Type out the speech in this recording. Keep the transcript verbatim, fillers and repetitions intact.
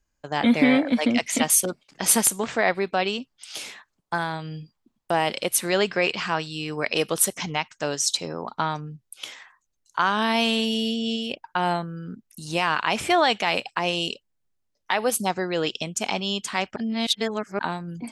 so that they're Mm-hmm, like mm-hmm. accessible accessible for everybody. Um, but it's really great how you were able to connect those two. Um, I um yeah, I feel like I I I was never really into any type of initiative. Um,